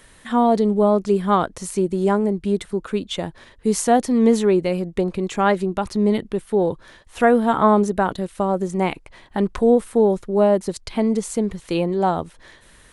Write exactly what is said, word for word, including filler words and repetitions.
hard and worldly heart to see the young and beautiful creature, whose certain misery they had been contriving but a minute before, throw her arms about her father's neck, and pour forth words of tender sympathy and love.